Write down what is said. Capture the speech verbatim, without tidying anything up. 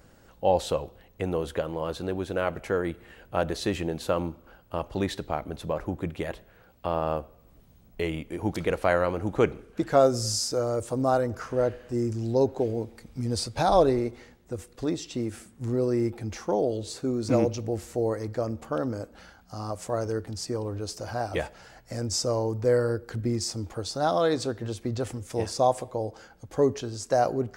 also in those gun laws, and there was an arbitrary uh, decision in some uh, police departments about who could get uh, a who could get a firearm and who couldn't. Because uh, if I'm not incorrect, the local municipality, the police chief really controls who's mm-hmm. eligible for a gun permit uh, for either concealed or just to have. Yeah. And so there could be some personalities, there could just be different philosophical yeah. approaches that would